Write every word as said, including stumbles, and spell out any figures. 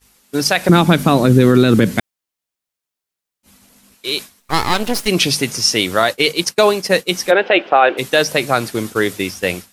In the second half, I felt like they were a little bit better. It, I, I'm just interested to see, right? It, it's going to it's going to take time. It does take time to improve these things.